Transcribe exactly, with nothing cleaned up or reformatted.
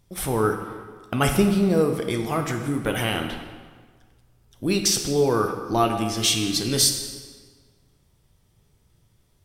For, am I thinking of a larger group at hand? We explore a lot of these issues in this